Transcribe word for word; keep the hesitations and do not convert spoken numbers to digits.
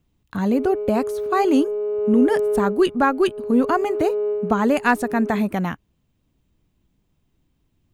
ᱟᱞᱮ ᱫᱚ tax filing ᱱᱩᱱᱟᱹᱜ ᱥᱟᱹᱜᱩᱡ ᱵᱟᱹᱜᱩᱡ ᱦᱩᱭᱩᱜᱼᱟ ᱢᱮᱱᱛᱮ ᱵᱟᱞᱮ ᱟᱸᱥ ᱟᱠᱟᱱ ᱛᱟᱦᱮᱸ ᱠᱟᱱᱟ !